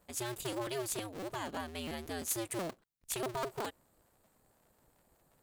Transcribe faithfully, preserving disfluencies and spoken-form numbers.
将提供六千五百万美元的资助，其中包括